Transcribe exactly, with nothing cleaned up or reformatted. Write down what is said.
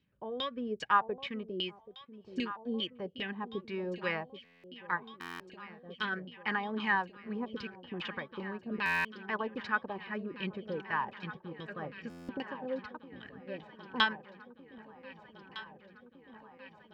all these opportunities to eat that don't have to do with our um, and I only have we have to take a commercial break. When we come back, I like to talk about how you integrate that into people's lives, because that's a really tough one. Um,